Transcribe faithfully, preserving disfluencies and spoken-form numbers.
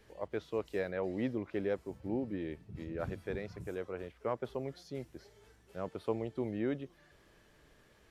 a pessoa que é, né, o ídolo que ele é para o clube e a referência que ele é para a gente, porque é uma pessoa muito simples, é uma pessoa muito humilde.